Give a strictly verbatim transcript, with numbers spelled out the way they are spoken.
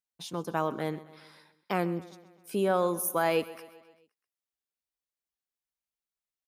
professional development and feels like